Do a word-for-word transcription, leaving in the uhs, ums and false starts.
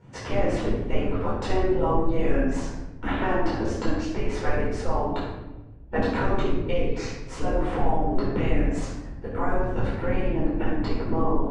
Scarcely think what ten long years a hand has done space-ready salt. At coding eight, slow-formed appears the growth of green and antique mold.